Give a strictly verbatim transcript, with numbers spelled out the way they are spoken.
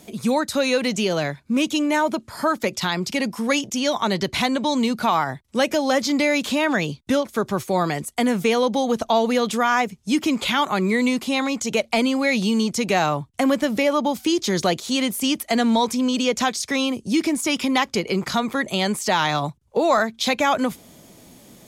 your Toyota dealer, making now the perfect time to get a great deal on a dependable new car. Like a legendary Camry, built for performance and available with all-wheel drive, you can count on your new Camry to get anywhere you need to go. And with available features like heated seats and a multimedia touchscreen, you can stay connected in comfort and style. Or check out an